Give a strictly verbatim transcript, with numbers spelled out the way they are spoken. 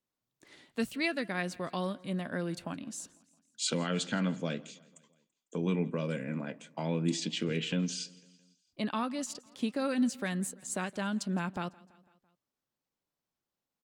The three other guys were all in their early twenties. So I was kind of like the little brother in like all of these situations. In August, Kiko and his friends sat down to map out